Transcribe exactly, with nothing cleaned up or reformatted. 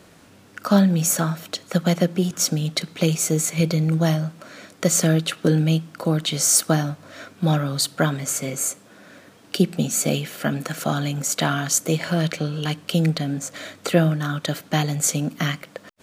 Call me soft, the weather beats me to places hidden well. The search will make gorgeous swell morrow's promises. Keep me safe from the falling stars, they hurtle like kingdoms thrown out of balancing act.